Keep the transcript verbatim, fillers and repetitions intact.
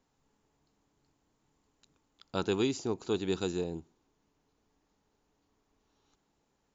а ты выяснил кто тебе хозяин